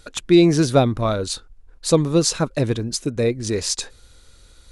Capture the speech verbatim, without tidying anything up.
Such beings as vampires. Some of us have evidence that they exist.